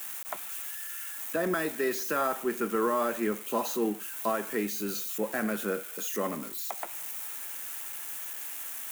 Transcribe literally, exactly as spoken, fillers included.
They made their start with a variety of Plossl eyepieces for amateur astronomers.